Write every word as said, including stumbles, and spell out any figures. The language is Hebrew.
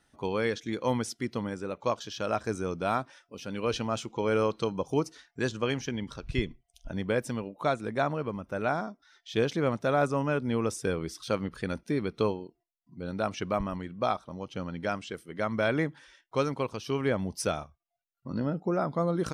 קורה, יש לי עומס פתאום איזה לקוח ששלח איזה הודעה, או שאני רואה שמשהו קורה לא טוב בחוץ, ויש דברים שנמחקים. אני בעצם מרוכז לגמרי במטלה שיש לי, והמטלה הזו אומרת ניהול הסרוויס. עכשיו מבחינתי, בתור בן אדם שבא מהמטבח, למרות שהיום אני גם שף וגם בעלים, קודם כל חשוב לי המוצר. אני אומר כולם, קודם כל לי